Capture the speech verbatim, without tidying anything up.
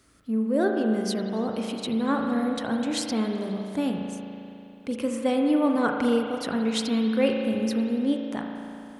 You will be miserable if you do not learn to understand little things, because then you will not be able to understand great things when you meet them.